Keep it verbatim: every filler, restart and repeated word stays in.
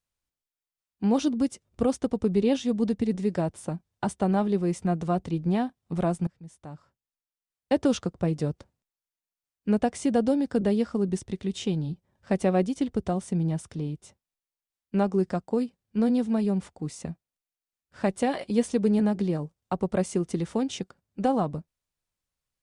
Может быть, просто по побережью буду передвигаться, останавливаясь на два-три дня в разных местах. Это уж как пойдет. На такси до домика доехала без приключений, хотя водитель пытался меня склеить. Наглый какой, но не в моем вкусе. Хотя, если бы не наглел, а попросил телефончик, дала бы.